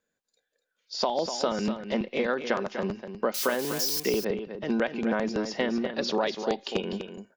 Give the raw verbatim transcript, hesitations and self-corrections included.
Saul's son and heir Jonathan befriends David and recognizes him as rightful king.